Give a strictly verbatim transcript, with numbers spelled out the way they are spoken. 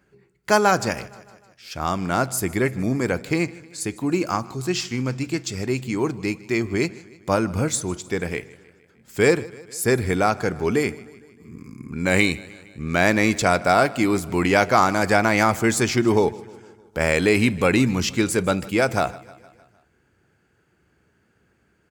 कल आ जाए। शामनाथ सिगरेट मुंह में रखे सिकुड़ी आंखों से श्रीमती के चेहरे की ओर देखते हुए पल भर सोचते रहे। फिर सिर हिलाकर बोले, नहीं, मैं नहीं चाहता कि उस बुढ़िया का आना जाना यहां फिर से शुरू हो। पहले ही बड़ी मुश्किल से बंद किया था।